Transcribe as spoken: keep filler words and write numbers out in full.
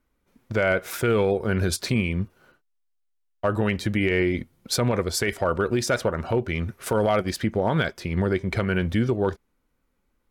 that Phil and his team are going to be a somewhat of a safe harbor. At least that's what I'm hoping for a lot of these people on that team, where they can come in and do the work